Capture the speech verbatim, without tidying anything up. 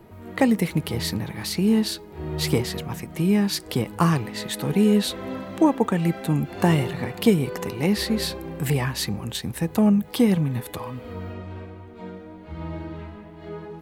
καλλιτεχνικές συνεργασίες, σχέσεις μαθητείας και άλλες ιστορίες που αποκαλύπτουν τα έργα και οι εκτελέσεις διάσημων συνθετών και ερμηνευτών.